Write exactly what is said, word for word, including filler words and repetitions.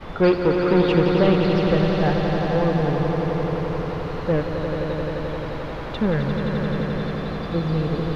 Great good creature thanked his benefactor warmly. Their turn was needed.